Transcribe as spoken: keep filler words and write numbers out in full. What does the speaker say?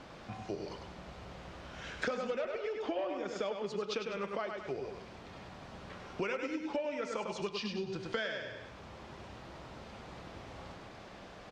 for. Because whatever you call yourself is what you're going to fight for. Whatever you call yourself is what you will defend.